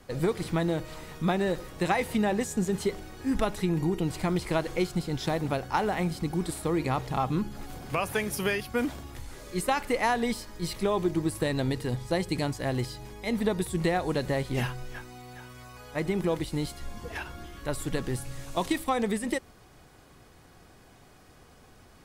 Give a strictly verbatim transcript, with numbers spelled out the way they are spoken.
Wirklich, meine, meine drei Finalisten sind hier übertrieben gut und ich kann mich gerade echt nicht entscheiden, weil alle eigentlich eine gute Story gehabt haben. Was denkst du, wer ich bin? Ich sag dir ehrlich, ich glaube, du bist da in der Mitte. Sag ich dir ganz ehrlich. Entweder bist du der oder der hier. Ja, ja, ja. Bei dem glaube ich nicht, ja, dass du der bist. Okay, Freunde, wir sind jetzt...